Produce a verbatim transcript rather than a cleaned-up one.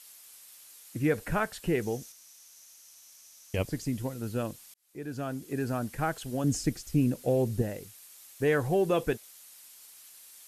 if you have Cox cable, yep, sixteen twenty The Zone, it is on it is on Cox one sixteen all day. They are holed up at